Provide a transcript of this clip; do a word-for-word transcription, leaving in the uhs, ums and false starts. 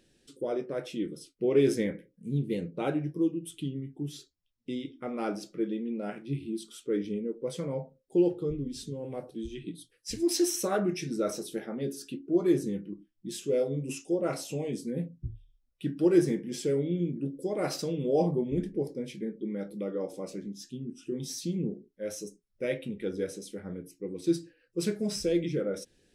qualitativas. Por exemplo, inventário de produtos químicos e análise preliminar de riscos para a higiene ocupacional, colocando isso numa matriz de risco. Se você sabe utilizar essas ferramentas, que, por exemplo, isso é um dos corações, né? Que, por exemplo, isso é um do coração, um órgão muito importante dentro do método H O F A C Agentes Químicos, que eu ensino essas técnicas e essas ferramentas para vocês, você consegue gerar essa.